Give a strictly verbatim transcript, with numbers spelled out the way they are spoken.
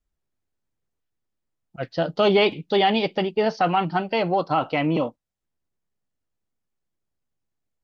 अच्छा, तो ये तो यानी एक तरीके से सलमान खान का ये वो था कैमियो।